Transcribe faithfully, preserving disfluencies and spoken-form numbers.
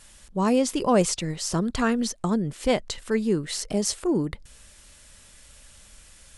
Why is the oyster sometimes unfit for use as food?